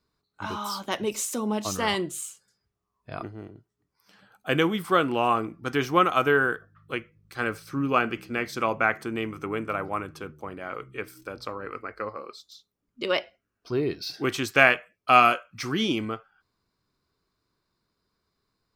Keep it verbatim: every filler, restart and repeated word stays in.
Oh, that makes so much unreal. sense. Yeah. Mm-hmm. I know we've run long, but there's one other like kind of through line that connects it all back to the Name of the Wind that I wanted to point out, if that's all right with my co-hosts. Do it. Please. Which is that uh, Dream